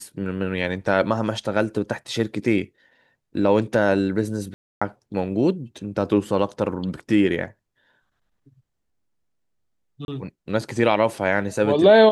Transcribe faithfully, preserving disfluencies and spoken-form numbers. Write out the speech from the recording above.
من- من- يعني انت مهما اشتغلت تحت شركة ايه، لو انت البيزنس بتاعك موجود انت هتوصل اكتر بكتير يعني. مم. وناس كتير اعرفها يعني سابت ال... والله